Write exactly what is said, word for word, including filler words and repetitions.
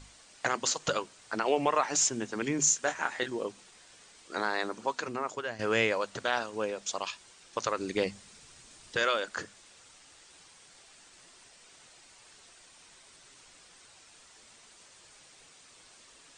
انا اتبسطت قوي. انا اول مره احس ان تمارين السباحه حلوه قوي. انا يعني بفكر ان انا اخدها هوايه واتبعها هوايه بصراحه الفتره اللي جايه. إنت ايه رايك؟